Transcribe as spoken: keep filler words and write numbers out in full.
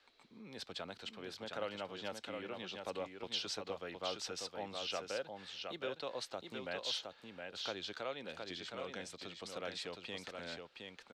niespodzianek też powiedzmy. Karolina Woźniacki również odpadła po trzysetowej walce z Ons Jabeur i był to ostatni mecz w karierze Karoliny. Widzieliśmy, organizatorzy postarali się o piękny